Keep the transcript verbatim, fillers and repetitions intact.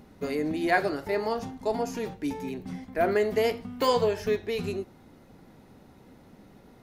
Hoy en día conocemos como sweep picking. Realmente todo es sweep picking.